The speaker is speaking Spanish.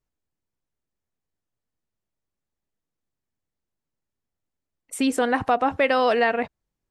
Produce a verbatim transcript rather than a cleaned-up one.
Sí, son las papas, pero la